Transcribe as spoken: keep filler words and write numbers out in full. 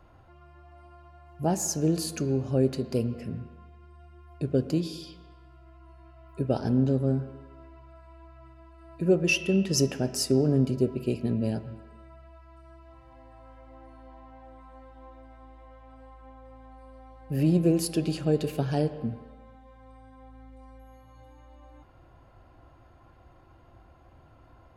Was willst du heute denken? Über dich, über andere, über bestimmte Situationen, die dir begegnen werden. Wie willst du dich heute verhalten?